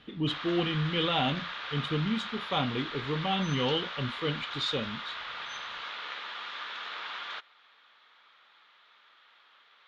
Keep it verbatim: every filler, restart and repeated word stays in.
He was born in Milan into a musical family of Romagnol and French descent.